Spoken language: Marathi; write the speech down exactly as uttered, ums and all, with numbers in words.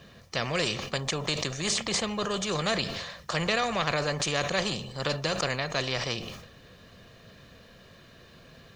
त्यामुळे पंचवटीत वीस डिसेंबर रोजी होणारी खंडेराव महाराजांची यात्राही रद्द करण्यात आली आहे.